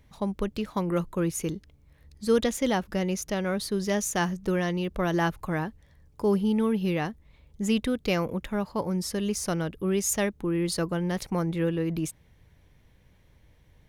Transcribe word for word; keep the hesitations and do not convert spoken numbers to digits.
সম্পত্তি সংগ্ৰহ কৰিছিল, য'ত আছিল আফগানিস্তানৰ ছুজা শ্বাহ দুৰাণীৰ পৰা লাভ কৰা কোহিনুৰ হীৰা, যিটো তেওঁ ওঠৰ শ ঊনচল্লিছ চনত উৰিষ্যাৰ পুৰীৰ জগন্নাথ মন্দিৰলৈ দিছিল।